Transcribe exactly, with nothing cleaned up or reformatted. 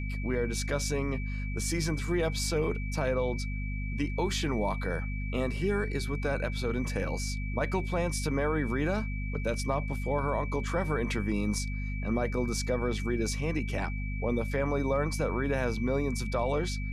we are discussing the season three episode titled The Ocean Walker. And here is what that episode entails. Michael plans to marry Rita, but that's not before her Uncle Trevor intervenes, and Michael discovers Rita's handicap. When the family learns that Rita has millions of dollars,